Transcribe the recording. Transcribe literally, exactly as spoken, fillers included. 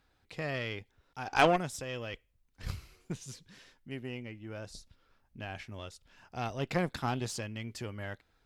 Okay. I, I want to say, like, this is me being a U S nationalist, uh, like kind of condescending to America.